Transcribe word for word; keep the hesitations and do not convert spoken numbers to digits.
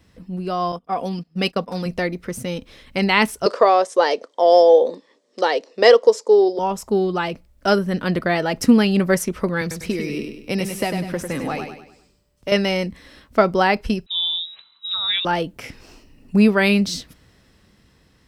we all are on make up only thirty percent. And that's across like all like medical school, law school, like other than undergrad, like Tulane University programs, period. And it's seven percent white. And then for Black people, like we range